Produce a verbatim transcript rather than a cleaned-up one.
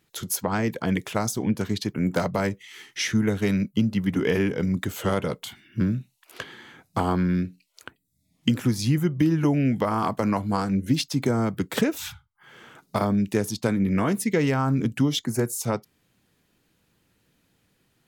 zu zweit eine Klasse unterrichtet und dabei Schülerinnen individuell ähm, gefördert. Hm? Ähm, inklusive Bildung war aber nochmal ein wichtiger Begriff, ähm, der sich dann in den neunziger Jahren durchgesetzt hat.